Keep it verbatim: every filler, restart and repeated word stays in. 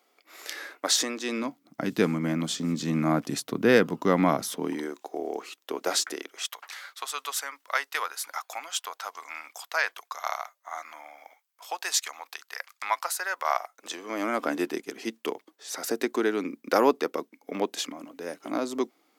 まあ、新人の相手は無名の新人のアーティストで、僕はまあそういうこうヒットを出している人、そうすると相手はですね、あ、この人は多分答えとかあの方程式を持っていて、任せれば自分は世の中に出ていける、ヒットさせてくれるんだろうってやっぱ思ってしまうので、必ず僕